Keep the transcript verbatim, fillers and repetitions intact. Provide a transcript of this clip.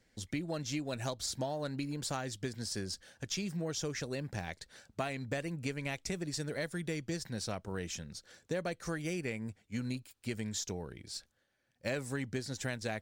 B one G one helps small and medium-sized businesses achieve more social impact by embedding giving activities in their everyday business operations, thereby creating unique giving stories. Every business transaction